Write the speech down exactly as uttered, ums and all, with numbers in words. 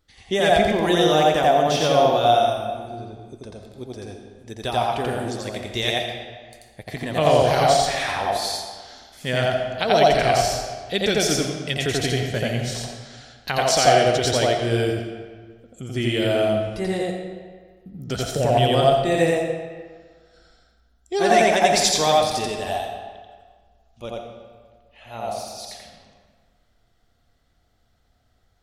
Yeah, yeah people, people really like that, that one show uh, with, the, with the, the doctor who's like a dick. I couldn't have Oh, House. House. Yeah, I, I like House. It, it does some interesting things outside of just like the the uh, did it the formula. Did it? Yeah, I think I think Scrubs did that, but House.